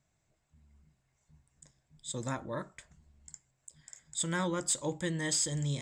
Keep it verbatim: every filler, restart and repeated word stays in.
So that worked. So now let's open this in the